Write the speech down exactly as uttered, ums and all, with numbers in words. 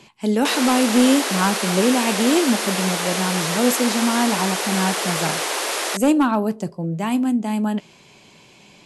هلو حبايبي، معاكم ليلى عقيل مقدمة برنامج هوس الجمال على قناة نزار. زي ما عودتكم دايما دايما